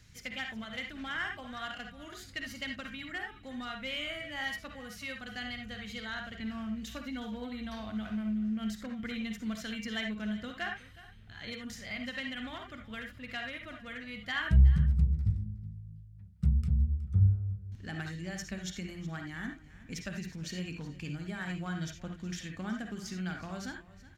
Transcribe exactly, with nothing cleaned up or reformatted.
És que, clar, com a dret humà, com a recurs que necessitem per viure, com a bé d'especulació, per tant hem de vigilar perquè no ens fotin el bol i no, no, no, no ens comprin ni ens comercialitzin l'aigua que no toca. Llavors hem d'aprendre molt per poder-ho explicar bé, per poder-ho evitar. La majoria dels casos que anem guanyant és perquè es considera que com que no hi ha aigua no es pot construir. Com han de construir una cosa